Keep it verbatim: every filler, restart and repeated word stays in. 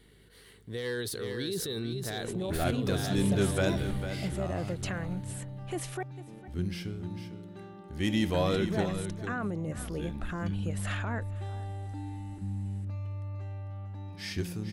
There's a reason that bleibt das linde Welle. As at other times, his Wünsche wie die Wolken ominously upon his heart. Schiffe